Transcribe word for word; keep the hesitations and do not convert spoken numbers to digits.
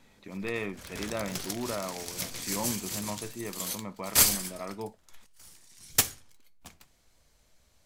cuestión de series de aventura o de acción, entonces no sé si de pronto me puedas recomendar algo